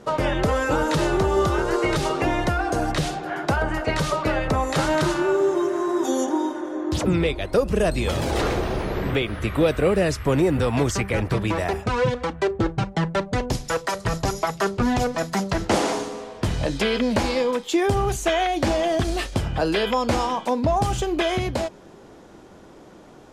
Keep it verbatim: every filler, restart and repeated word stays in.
Megatop Radio. veinticuatro horas poniendo música en tu vida. I didn't hear what you were saying. I live on all emotion, baby.